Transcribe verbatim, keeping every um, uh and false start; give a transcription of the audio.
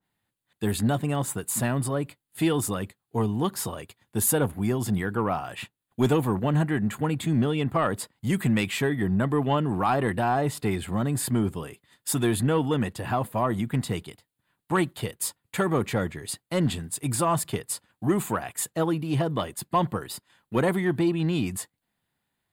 There's nothing else that sounds like, feels like, or looks like the set of wheels in your garage. With over one hundred twenty-two million parts, you can make sure your number one ride or die stays running smoothly, so there's no limit to how far you can take it. Brake kits, turbochargers, engines, exhaust kits, roof racks, L E D headlights, bumpers, whatever your baby needs,